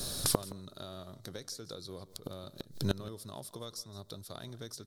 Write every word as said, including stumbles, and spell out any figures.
Von, äh, gewechselt, also hab, äh, bin in Neuhofen aufgewachsen und habe dann einen Verein gewechselt,